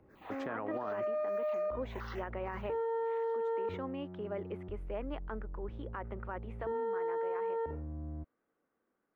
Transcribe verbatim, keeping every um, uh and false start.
आतंकवादी संगठन घोषित किया गया है। कुछ देशों में केवल इसके सैन्य अंग को ही आतंकवादी समूह माना गया है।